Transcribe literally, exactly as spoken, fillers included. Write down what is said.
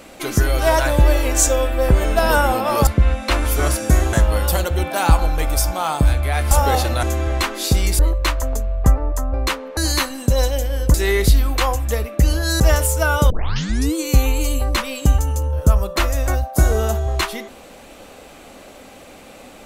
Your girls tonight. So very long. Trust me. Turn up your dial, I'ma make you smile. I got you special night. She's said she want that good, that's all. Me, and I'ma give it to her. She